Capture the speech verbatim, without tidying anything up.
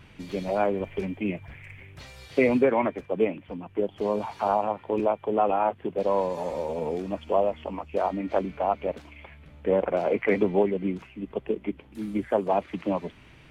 il generale della Fiorentina. E un Verona che sta bene, insomma, ha perso la, con, la, con la Lazio, però una squadra insomma, che ha mentalità per, per, e credo voglia di, di, poter, di, di salvarsi prima possibile.